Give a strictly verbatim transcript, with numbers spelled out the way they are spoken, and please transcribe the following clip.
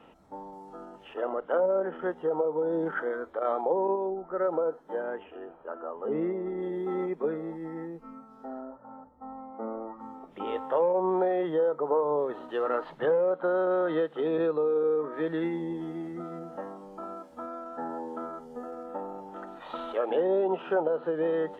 Чем дальше, тем выше домов громоздящихся глыбы. Бетонные гвозди в распятое тело ввели. Все меньше на свете